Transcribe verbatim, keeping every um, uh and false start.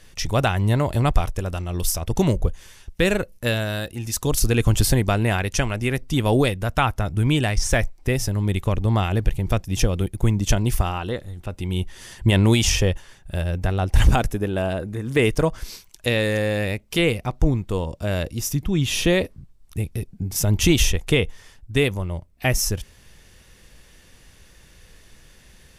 ci guadagnano e una parte la danno allo Stato. Comunque, per eh, il discorso delle concessioni balneari c'è una direttiva U E datata duemilasette, se non mi ricordo male, perché infatti diceva quindici anni fa Ale, infatti mi, mi annuisce eh, dall'altra parte del, del vetro, eh, che appunto eh, istituisce, eh, sancisce che devono essere